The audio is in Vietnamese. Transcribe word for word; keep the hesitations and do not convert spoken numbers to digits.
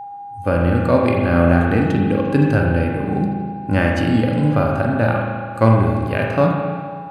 Và nếu có vị nào đạt đến trình độ tinh thần đầy đủ, Ngài chỉ dẫn vào thánh đạo, con đường giải thoát.